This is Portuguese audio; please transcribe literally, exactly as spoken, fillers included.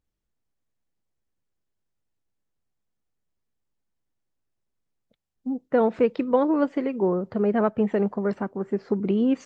Então, Fê, que bom que você ligou. Eu também estava pensando em conversar com você sobre isso.